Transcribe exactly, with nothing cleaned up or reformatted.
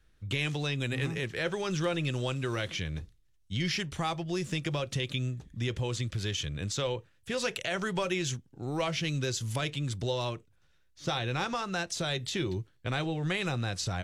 gambling, and mm-hmm. if everyone's running in one direction, you should probably think about taking the opposing position. And so it feels like everybody's rushing this Vikings blowout side. And I'm on that side too, and I will remain on that side.